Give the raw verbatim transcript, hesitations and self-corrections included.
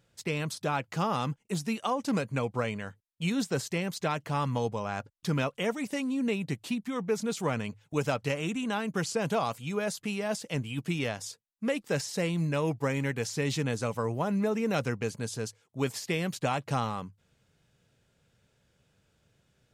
Stamps dot com is the ultimate no-brainer. Use the Stamps dot com mobile app to mail everything you need to keep your business running with up to eighty-nine percent off U S P S and U P S. Make the same no-brainer decision as over one million other businesses with Stamps dot com.